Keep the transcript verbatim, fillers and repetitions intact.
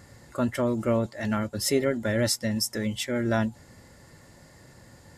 control growth and are considered by residents to ensure land